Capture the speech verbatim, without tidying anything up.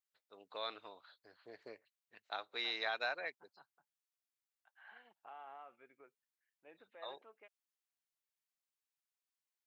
तुम कौन हो? आपको ये याद आ रहा है कुछ? हाँ हाँ बिल्कुल। नहीं तो पहले आओ। तो क्या